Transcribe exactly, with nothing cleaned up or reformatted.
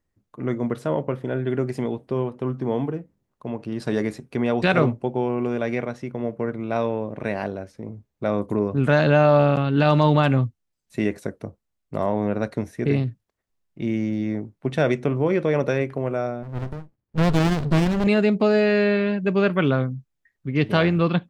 con lo que conversamos, pues al final yo creo que sí me gustó hasta el último hombre, como que yo sabía que, sí- que me iba a gustar un Claro, poco lo de la guerra así como por el lado real, así, lado crudo. el ra- lado, lado más humano. Sí, exacto. No, la verdad es que un siete. Sí. Y, pucha, ¿has visto el boy o todavía no te ves como la... No, todavía, todavía no he tenido tiempo de, de poder verla. Porque estaba Ya. viendo otras